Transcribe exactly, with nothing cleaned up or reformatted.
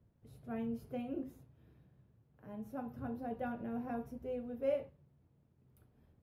strange things, and sometimes I don't know how to deal with it.